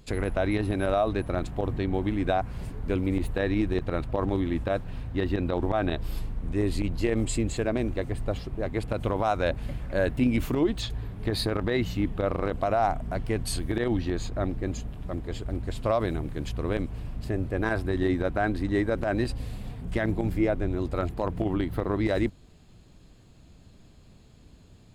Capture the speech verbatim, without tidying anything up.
Secretària General de Transport i Mobilitat del Ministeri de Transport, Mobilitat i Agenda Urbana. Desitgem sincerament que aquesta, aquesta trobada eh, tingui fruits, que serveixi per reparar aquests greuges amb què, ens, amb què, amb què es troben, amb què ens trobem centenars de lleidatans i lleidatanes que han confiat en el transport públic ferroviari.